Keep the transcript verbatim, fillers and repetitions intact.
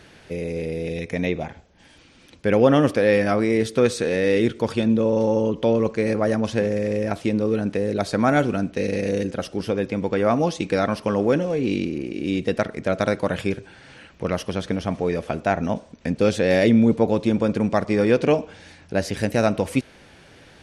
eh, que en Eibar. Pero bueno, esto es eh, ir cogiendo todo lo que vayamos eh, haciendo durante las semanas, durante el transcurso del tiempo que llevamos, y quedarnos con lo bueno y, y, tratar, y tratar de corregir pues las cosas que nos han podido faltar, ¿no? Entonces eh, hay muy poco tiempo entre un partido y otro, la exigencia tanto física